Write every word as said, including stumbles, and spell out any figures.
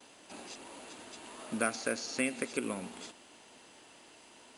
dá sessenta quilômetros.